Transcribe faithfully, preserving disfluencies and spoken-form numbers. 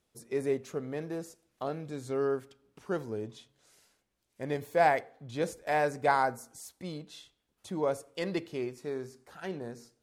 is a tremendous, undeserved privilege. And in fact, just as God's speech to us indicates his kindness,